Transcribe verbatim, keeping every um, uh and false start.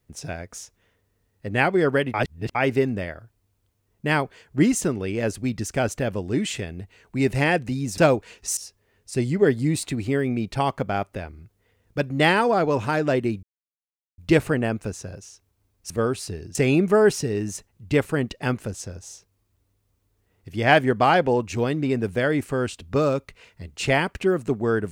sex. And now we are ready to dive in there. Now, recently, as we discussed evolution, we have had these, so, so you are used to hearing me talk about them. But now I will highlight a different emphasis. Verses, same verses, different emphasis. If you have your Bible, join me in the very first book and chapter of the Word of